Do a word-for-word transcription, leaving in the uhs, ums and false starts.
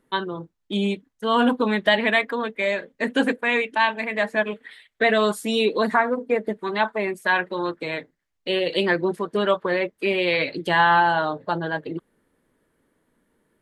mano. Y todos los comentarios eran como que esto se puede evitar, dejen de hacerlo. Pero sí, es algo que te pone a pensar como que eh, en algún futuro puede que ya cuando la